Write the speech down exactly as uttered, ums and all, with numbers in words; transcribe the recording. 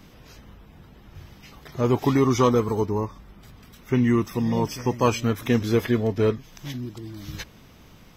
هذا كل يرجع لها بالغدوة في النيود في النوت ثلاثطاش ألف. كاين بزاف لي موديل.